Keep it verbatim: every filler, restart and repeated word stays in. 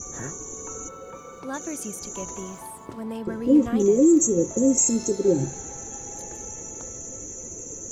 Huh? Lovers used to give these when they were reunited.